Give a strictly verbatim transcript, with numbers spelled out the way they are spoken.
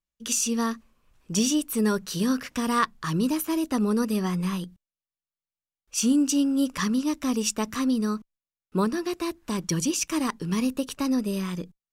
歴史は事実の記憶から編み出されたものではない。新人に神がかりした神の物語った叙事詩から生まれてきたのである。